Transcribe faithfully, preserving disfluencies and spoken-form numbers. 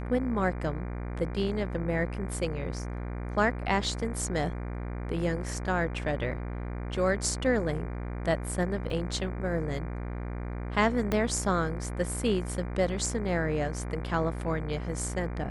Win Markham, the Dean of American Singers, Clark Ashton Smith, the young star treader, George Sterling, that son of ancient Merlin, have in their songs the seeds of better scenarios than California has sent us.